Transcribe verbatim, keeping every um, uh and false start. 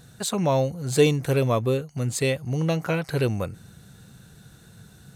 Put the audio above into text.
बे समाव जैन धोरोमाबो मोनसे मुंदांखा धोरोममोन।